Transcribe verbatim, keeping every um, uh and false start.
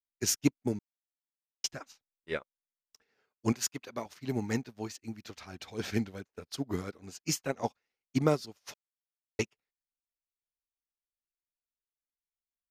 es gibt Momente das. Ja. Und es gibt aber auch viele Momente, wo ich's irgendwie total toll finde, weil's dazugehört. Und es ist dann auch immer so weg.